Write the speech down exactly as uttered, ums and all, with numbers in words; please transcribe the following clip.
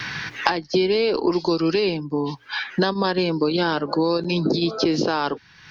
agere urwo rurembo n'amarembo yarwo n'inkike zarwo